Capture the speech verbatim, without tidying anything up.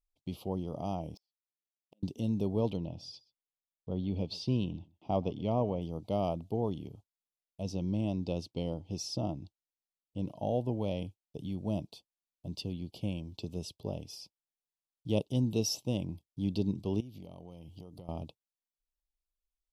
before your eyes, and in the wilderness, where you have seen how that Yahweh your God bore you, as a man does bear his son, in all the way that you went until you came to this place. Yet in this thing you didn't believe Yahweh your God,